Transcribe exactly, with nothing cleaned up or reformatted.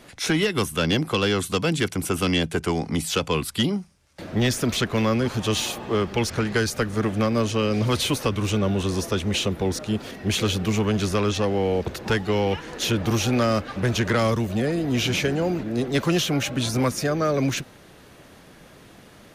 Czy jego zdaniem Kolejorz zdobędzie w tym sezonie tytuł mistrza Polski? Nie jestem przekonany, chociaż polska liga jest tak wyrównana, że nawet szósta drużyna może zostać mistrzem Polski. Myślę, że dużo będzie zależało od tego, czy drużyna będzie grała równiej niż jesienią. Nie, niekoniecznie musi być wzmacniana, ale musi